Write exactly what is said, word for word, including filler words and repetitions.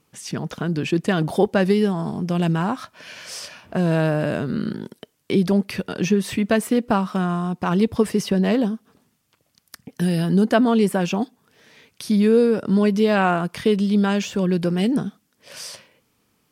Je suis en train de jeter un gros pavé dans, dans la mare. Euh, et donc, je suis passée par, euh, par les professionnels, euh, notamment les agents, qui, eux, m'ont aidé à créer de l'image sur le domaine.